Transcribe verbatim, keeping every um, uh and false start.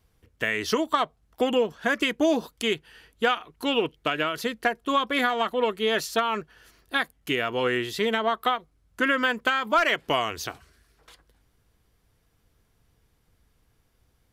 Ettei suka kulu heti puhki ja kuluttaja sitten tuo pihalla kulkiessaan äkkiä voi siinä vaikka kylmentää varepaansa.